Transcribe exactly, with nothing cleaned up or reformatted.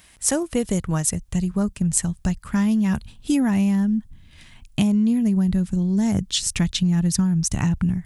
So vivid was it that he woke himself by crying out, "Here I am," and nearly went over the ledge, stretching out his arms to Abner.